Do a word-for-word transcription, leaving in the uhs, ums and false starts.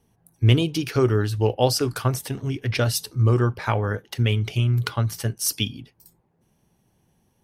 Many decoders will also constantly adjust motor power to maintain constant speed.